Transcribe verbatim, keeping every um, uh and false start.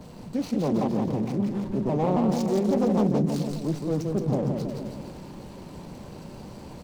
Additional attention is the long string of amendments which was proposed.